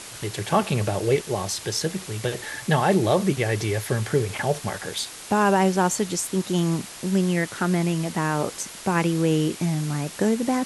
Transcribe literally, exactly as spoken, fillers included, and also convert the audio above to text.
athletes are talking about weight loss specifically. But no, I love the idea for improving health markers. Bob, I was also just thinking when you're commenting about body weight and like go to the bathroom